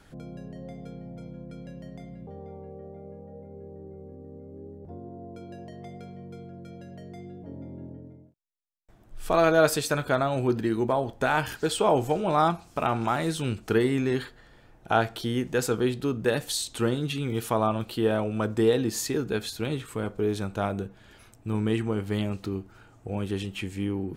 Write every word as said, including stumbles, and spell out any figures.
Fala galera, você está no canal Rodrigo Baltar. Pessoal, vamos lá para mais um trailer aqui, dessa vez do Death Stranding. Me falaram que é uma D L C do Death Stranding, que foi apresentada no mesmo evento onde a gente viu